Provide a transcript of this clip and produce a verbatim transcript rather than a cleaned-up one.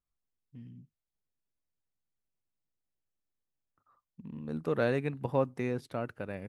हम्म, मिल तो रहा है लेकिन बहुत देर स्टार्ट करा है